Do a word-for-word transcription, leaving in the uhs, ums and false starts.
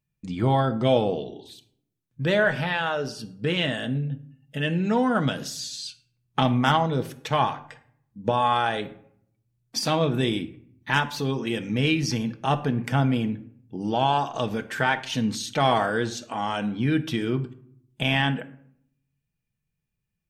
your goals. There has been an enormous amount of talk by some of the absolutely amazing up-and-coming law of attraction stars on YouTube and